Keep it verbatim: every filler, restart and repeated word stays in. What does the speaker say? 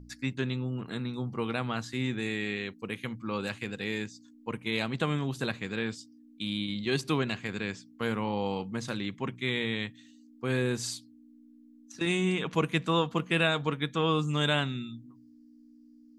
escrito en ningún, en ningún programa así de, por ejemplo, de ajedrez, porque a mí también me gusta el ajedrez y yo estuve en ajedrez, pero me salí porque, pues, sí, porque todo, porque era, porque todos no eran